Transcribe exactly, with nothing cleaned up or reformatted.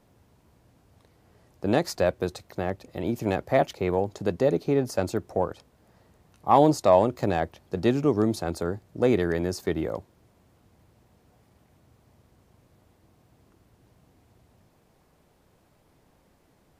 The next step is to connect an Ethernet patch cable to the dedicated sensor port. I'll install and connect the digital room sensor later in this video.